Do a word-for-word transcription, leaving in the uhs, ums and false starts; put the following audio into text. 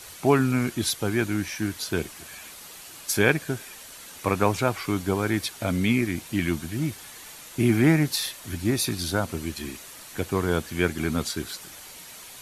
подпольную исповедующую церковь. Церковь, продолжавшую говорить о мире и любви и верить в десять заповедей, которые отвергли нацисты.